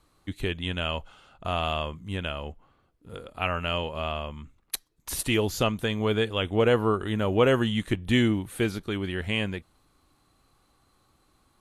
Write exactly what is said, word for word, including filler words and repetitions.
you could, you know, uh, you know, uh, I don't know, um, steal something with it, like whatever, you know, whatever you could do physically with your hand that